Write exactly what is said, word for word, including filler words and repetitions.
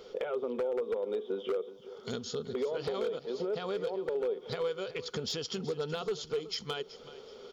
thousand dollars on this is just absolutely beyond however, belief, isn't it? However, beyond belief. However, it's consistent with another speech made